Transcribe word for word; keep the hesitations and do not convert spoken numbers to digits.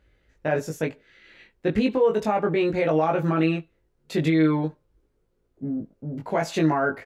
That is just like, the people at the top are being paid a lot of money to do question mark